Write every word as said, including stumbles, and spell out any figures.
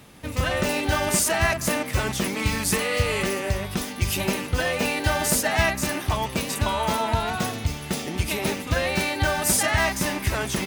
Play no sax and country music. You can't play no sax and honky tonk. And you can't play no sax and country